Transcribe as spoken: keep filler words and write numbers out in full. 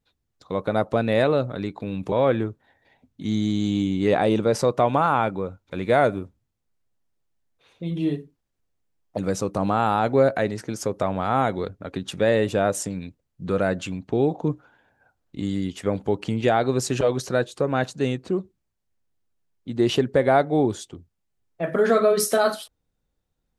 Coloca na panela ali com um óleo e aí ele vai soltar uma água, tá ligado? Entendi. Ele vai soltar uma água, aí nisso que ele soltar uma água, na hora que ele tiver já assim douradinho um pouco e tiver um pouquinho de água, você joga o extrato de tomate dentro e deixa ele pegar a gosto. É pra eu jogar o extrato.